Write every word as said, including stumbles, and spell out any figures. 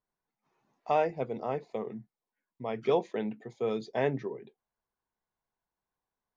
I have an iPhone. My girlfriend prefers Android.